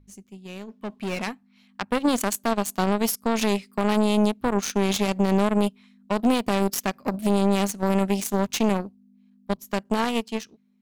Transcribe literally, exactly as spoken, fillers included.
Univerzity Yale popiera a pevne zastáva stanovisko, že ich konanie neporušuje žiadne normy, odmietajúc tak obvinenia z vojnových zločinov. Podstatná je tiež